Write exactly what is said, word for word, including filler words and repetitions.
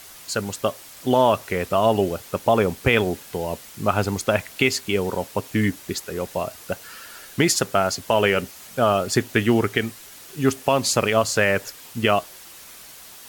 semmoista laakeeta aluetta, paljon peltoa, vähän semmoista ehkä Keski-Eurooppa-tyyppistä jopa, että missä pääsi paljon ää, sitten juurikin just panssariaseet ja